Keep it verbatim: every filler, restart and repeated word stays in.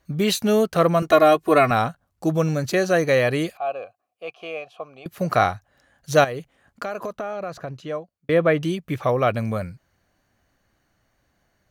विष्णुधर्म'त्तारा पुराणआ गुबुन मोनसे जायगायारि आरो एखे समनि फुंखा जाय कारक'टा राजखान्थियाव बेबायदि बिफाव लादोंमोन।